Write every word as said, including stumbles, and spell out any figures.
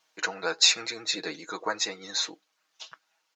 中的氢经济的一个关键因素。